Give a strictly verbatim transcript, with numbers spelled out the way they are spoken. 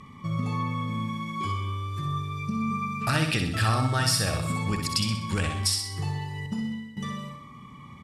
I can calm myself with deep breaths.